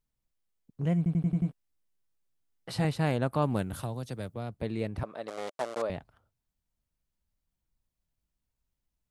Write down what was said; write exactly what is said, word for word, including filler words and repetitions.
เล่นใช่ใช่แล้วก็เหมือนเขาก็จะแบบว่าไปเรียนทำแอนิเมชันด้วยอ่ะ